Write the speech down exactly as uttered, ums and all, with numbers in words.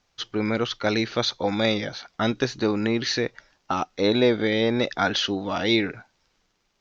los primeros califas omeyas antes de unirse a Ibn al-Zubayr.